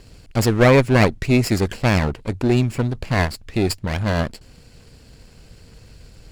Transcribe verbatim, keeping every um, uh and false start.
As a ray of light pierces a cloud, a gleam from the past pierced my heart.